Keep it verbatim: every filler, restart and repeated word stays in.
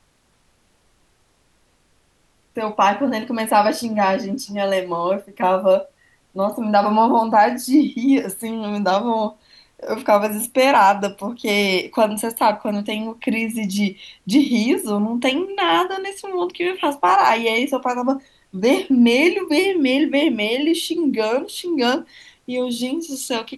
Seu pai, quando ele começava a xingar a gente em alemão, eu ficava. Nossa, me dava uma vontade de rir, assim, me dava. um- Eu ficava desesperada, porque quando você sabe, quando eu tenho crise de, de riso, não tem nada nesse mundo que me faz parar. E aí seu pai tava vermelho, vermelho, vermelho, xingando, xingando. E eu, gente do céu, o que